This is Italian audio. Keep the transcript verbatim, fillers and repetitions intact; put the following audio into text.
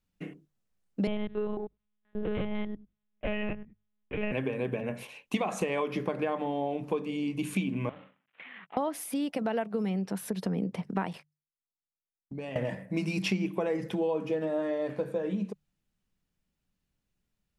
Bene, bene, eh, bene, bene, bene. Ti va se oggi parliamo un po' di, di film? Oh sì, che bell'argomento, assolutamente. Vai. Bene, mi dici qual è il tuo genere preferito?